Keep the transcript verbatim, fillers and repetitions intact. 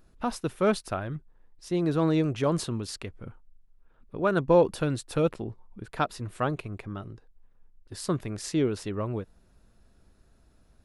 Passed the first time, seeing as only young Johnson was skipper. But when a boat turns turtle, with Captain Frank in command, there's something seriously wrong with it.